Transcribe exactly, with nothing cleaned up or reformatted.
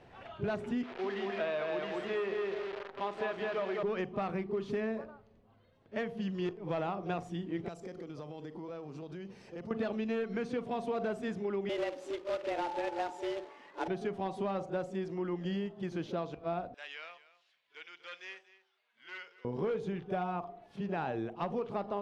plastique au, li euh, au lycée français Victor Hugo et par ricochet infirmier. Voilà, merci. Une casquette que nous avons découvert aujourd'hui. Et pour terminer, Monsieur François d'Assise Moulungui. Il est psychothérapeute, merci. À Monsieur François d'Assise Moulungui qui se chargera d'ailleurs de nous donner le résultat final. À votre attention.